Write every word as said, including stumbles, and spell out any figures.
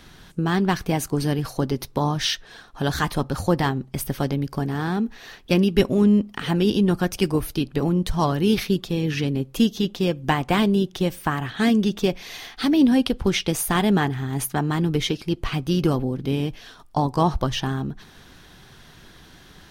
من وقتی از گذاری خودت باش حالا خطاب به خودم استفاده می کنم، یعنی به اون همه این نکاتی که گفتید، به اون تاریخی که، ژنتیکی که، بدنی که، فرهنگی که، همه اینهایی که پشت سر من هست و منو به شکلی پدید آورده آگاه باشم.